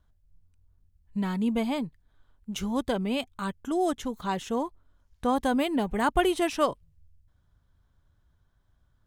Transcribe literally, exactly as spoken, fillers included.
નાની બહેન, જો તમે આટલું ઓછું ખાશો તો તમે નબળાં પડી જશો.